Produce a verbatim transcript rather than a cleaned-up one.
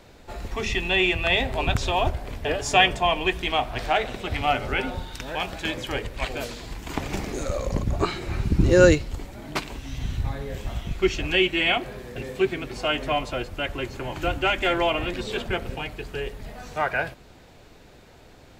Push your knee in there on that side, and yeah. at the same time lift him up, okay? And flip him over. Ready? Yeah. One, two, three, like that. Nearly. Push your knee down and flip him at the same time so his back legs come off. Don't, don't go right on him, just, just grab the flank just there. Okay.